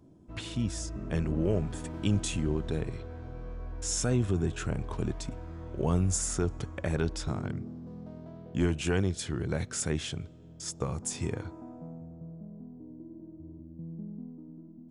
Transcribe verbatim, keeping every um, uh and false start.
peace and warmth into your day. Savor the tranquility, one sip at a time. Your journey to relaxation starts here.